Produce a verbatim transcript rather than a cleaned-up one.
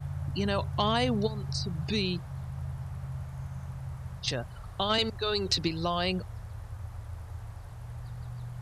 You know, I want to be... I'm going to be lying